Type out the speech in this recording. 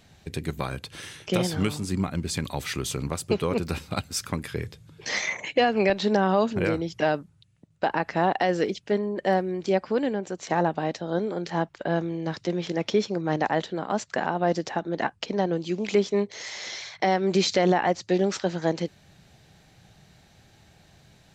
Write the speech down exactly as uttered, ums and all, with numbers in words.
Gewalt. Genau. Das müssen Sie mal ein bisschen aufschlüsseln. Was bedeutet das alles konkret? Ja, das ist ein ganz schöner Haufen, ja. den ich da beacker. Also ich bin ähm, Diakonin und Sozialarbeiterin und habe, ähm, nachdem ich in der Kirchengemeinde Altona Ost gearbeitet habe mit Kindern und Jugendlichen, ähm, die Stelle als Bildungsreferentin